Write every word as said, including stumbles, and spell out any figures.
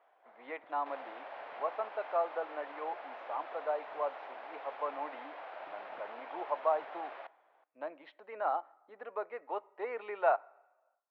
ವಿಯೆಟ್ನಾಮಲ್ಲಿ ವಸಂತ ಕಾಲದಲ್ಲಿ ನಡೆಯೋ ಈ ಸಾಂಪ್ರದಾಯಿಕವಾದ ಸುಗ್ಗಿ ಹಬ್ಬ ನೋಡಿ ನನ್ನ ಕಣ್ಣಿಗೂ ಹಬ್ಬ ಆಯ್ತು. ನಂಗೆ ಇಷ್ಟು ದಿನ ಇದ್ರ ಬಗ್ಗೆ ಗೊತ್ತೇ ಇರಲಿಲ್ಲ.